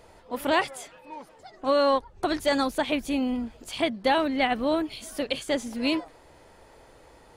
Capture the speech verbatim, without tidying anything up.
وفرحت وقبلت انا وصاحبتي نتحداو ونلعبوا نحسوا باحساس زوين.